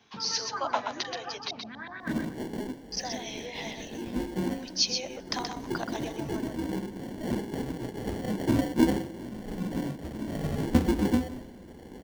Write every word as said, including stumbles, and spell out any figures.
si uko abaturage tuzarebe hari umukire utambuka ari mu